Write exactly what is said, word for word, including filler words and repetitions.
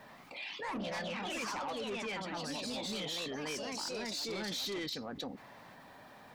那你呢？你还会想要推荐他们什么面食类的吗？无论是什么种